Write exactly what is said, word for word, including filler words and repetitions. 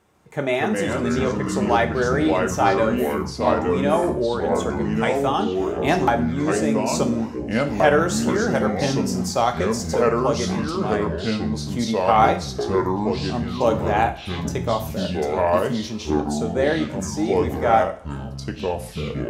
commands, commands using the NeoPixel library library inside of Arduino or in CircuitPython, and I'm using some headers here, header pins and sockets to plug it into my QtPy. Unplug that, take off that Fusion shield. So there you can see we've got